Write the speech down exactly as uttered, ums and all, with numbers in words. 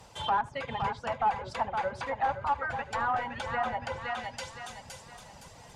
plastic, and initially I thought it was kind of roasted out copper, but now I understand that, understand that, understand that